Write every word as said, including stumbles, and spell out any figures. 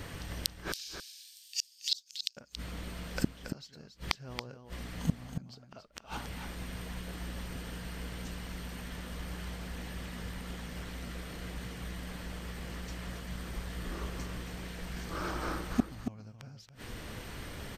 Just until it lines up. Over the past